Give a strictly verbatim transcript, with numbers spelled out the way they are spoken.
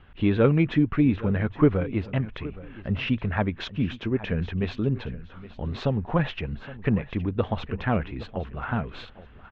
He is only too pleased when her quiver is empty, and she can have excuse to return to Miss Linton on some question connected with the hospitalities of the house.